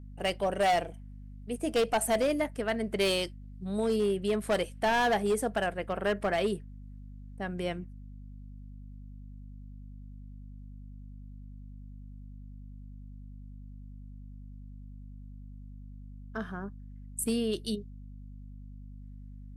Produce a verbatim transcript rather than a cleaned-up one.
recorrer. Viste que hay pasarelas que van entre muy bien forestadas y eso para recorrer por ahí también. Ajá. Sí, y